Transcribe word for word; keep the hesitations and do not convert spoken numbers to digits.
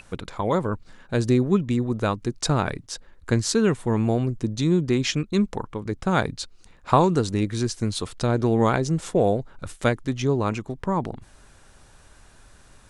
but however, as they would be without the tides. Consider for a moment the denudation import of the tides. How does the existence of tidal rise and fall affect the geological problem?